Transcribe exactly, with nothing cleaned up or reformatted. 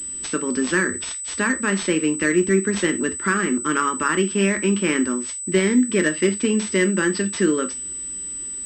Desserts. Start by saving thirty-three percent with Prime on all body care and candles. Then get a fifteen stem bunch of tulips.